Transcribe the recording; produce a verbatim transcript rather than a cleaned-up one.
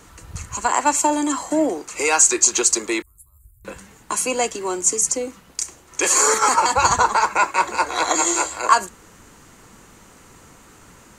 Have I ever fell in a hole? He asked it to Justin Bieber. I feel like he wants us to. I've